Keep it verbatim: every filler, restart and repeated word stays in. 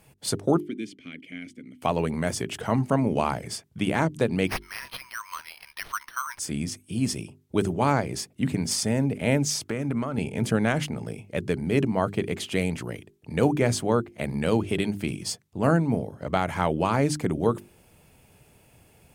Support for this podcast and the following message come from Wise, the app that makes managing your money in different currencies easy. With Wise, you can send and spend money internationally at the mid-market exchange rate. No guesswork and no hidden fees. Learn more about how Wise could work